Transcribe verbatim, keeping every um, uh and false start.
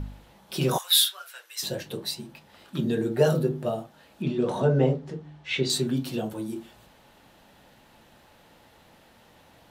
qu'ils reçoivent un message toxique, ils ne le gardent pas, ils le remettent chez celui qui l'a envoyé.